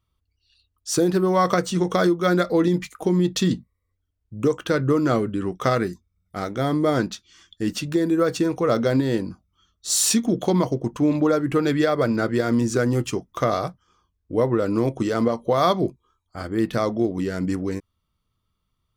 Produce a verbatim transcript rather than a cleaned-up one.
Ssentebe w'akakiiko ka Uganda Olympic Committee Doctor Donald Lukare agamba nti ekigendererwa ky'enkolagana eno si kukoma ku kutumbula bitone by'abannabyamizannyo kyokka wabula n'okuyamba kw'abo abeetaaga obuyambi bwe